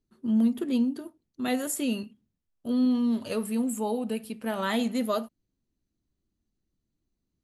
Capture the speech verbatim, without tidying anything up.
muito lindo. Mas assim, um, eu vi um voo daqui pra lá e de volta